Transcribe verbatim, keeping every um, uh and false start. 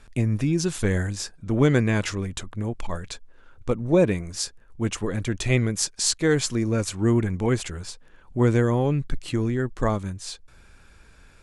In these affairs, the women naturally took no part, but weddings, which were entertainments scarcely less rude and boisterous, were their own peculiar province.